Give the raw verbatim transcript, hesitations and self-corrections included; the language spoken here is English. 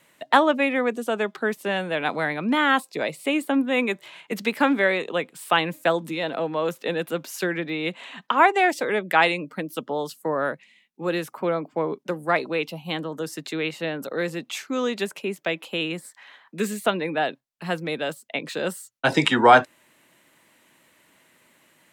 the elevator with this other person. They're not wearing a mask. Do I say something? It's, it's become very like Seinfeldian almost in its absurdity. Are there sort of guiding principles for what is quote unquote the right way to handle those situations? Or is it truly just case by case? This is something that has made us anxious. I think you're right.